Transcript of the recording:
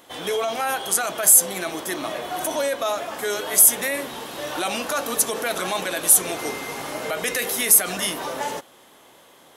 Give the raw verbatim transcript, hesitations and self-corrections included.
Léolanga, tout ça n'a pas si na motema. Il faut que décider la monka tout ce qu'on perdre membre de la vie sur mon corps. Bah bêta qui est samedi.